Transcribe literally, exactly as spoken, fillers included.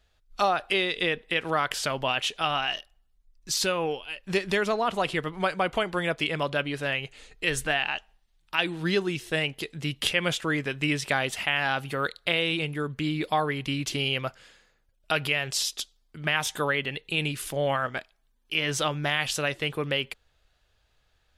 Uh, it, it, it rocks so much. Uh, so th- there's a lot to like here, but my, my point bringing up the M L W thing is that I really think the chemistry that these guys have, your A and your B R E D team against Masquerade in any form, is a match that I think would make